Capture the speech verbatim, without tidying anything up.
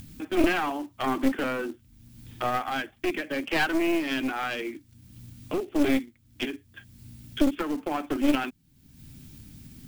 I do now uh, because uh, I speak at the academy, and I hopefully get to several parts of the United